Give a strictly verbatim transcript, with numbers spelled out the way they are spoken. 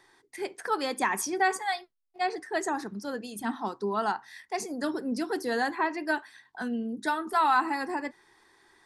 特特别假。其实它现在应该是特效什么做的比以前好多了，但是你都会你就会觉得它这个嗯妆造啊，还有它的